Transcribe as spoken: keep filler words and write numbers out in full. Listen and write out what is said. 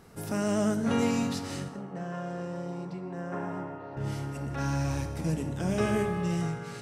Found leaves at ninety-nine, and I couldn't earn